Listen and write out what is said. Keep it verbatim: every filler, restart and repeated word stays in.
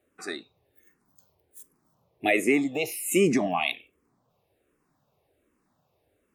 Sim. Mas ele decide online.